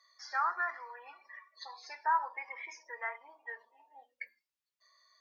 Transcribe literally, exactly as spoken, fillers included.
Xian Halloween s'en sépare au bénéfice de la ville de Mimic.